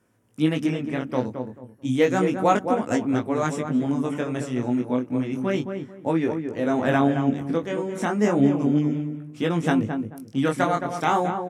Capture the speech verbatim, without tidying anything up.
Tiene que limpiar todo. Y llega a mi cuarto, ay, me acuerdo hace como unos dos, tres meses llegó a mi cuarto y me dijo, hey, obvio, era, era un, creo que era un Sunday o un, un, sí era un Sunday. Y yo estaba acostado